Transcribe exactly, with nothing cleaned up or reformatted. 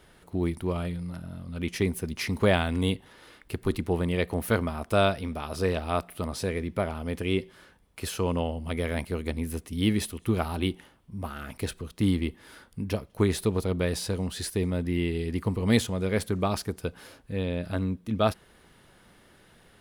cui tu hai una, una licenza di cinque anni che poi ti può venire confermata in base a tutta una serie di parametri che sono magari anche organizzativi, strutturali, ma anche sportivi. Già questo potrebbe essere un sistema di, di compromesso, ma del resto il basket, eh, il basket